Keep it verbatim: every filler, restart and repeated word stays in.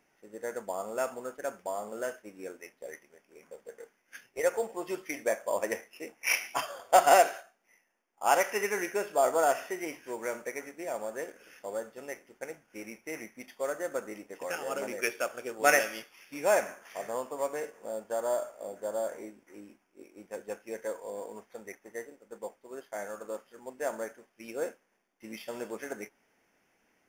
যেটা একটা বাংলা মনে হচ্ছে একটা বাংলা সিরিয়াল দেখছে আলটিমেটলি। এরকম প্রচুর ফিডব্যাক পাওয়া যাচ্ছে। আর আর একটা যেটা রিকোয়েস্ট বারবার আসছে যে এই প্রোগ্রামটাকে যদি আমাদের সবার জন্য একটুখানি দেরিতে রিপিট করা যায় বা দেরিতে করা যায়, মানে কি হয় সাধারণত ভাবে যারা যারা এই এই জাতীয় একটা অনুষ্ঠান দেখতে চাইছেন তাদের বক্তব্য সাড়ে নটা দশটার মধ্যে আমরা একটু ফ্রি হয়ে টিভির সামনে বসে এটা দেখতে